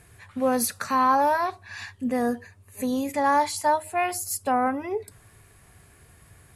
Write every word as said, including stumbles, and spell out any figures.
was called the Philosopher's Stone.